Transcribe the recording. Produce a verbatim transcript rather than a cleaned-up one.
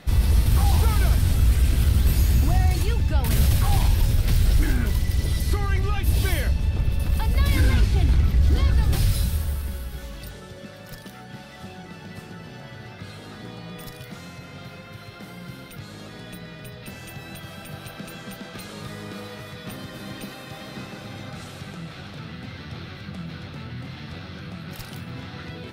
Where are you going? Soaring light spear! Annihilation!